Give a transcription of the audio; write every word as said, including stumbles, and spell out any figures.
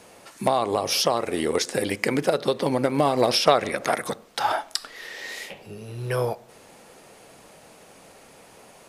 maalaussarjoista. Eli mitä tuo tuommoinen maalaussarja tarkoittaa? No,